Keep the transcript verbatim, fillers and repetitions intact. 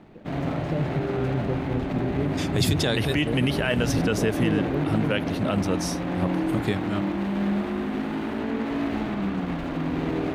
Ich finde ja... Ich bilde mir nicht ein, dass ich da sehr viel handwerklichen Ansatz habe. Okay, ja.